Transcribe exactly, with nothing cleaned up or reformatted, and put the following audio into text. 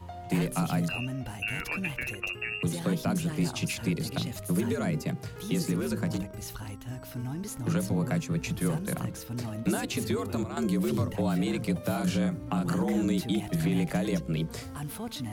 или а один. Вот стоит также тысяча четыреста. Выбирайте, если вы захотите уже повыкачивать четвертый ранг. На четвертом ранге выбор у Америки также огромный и великолепный.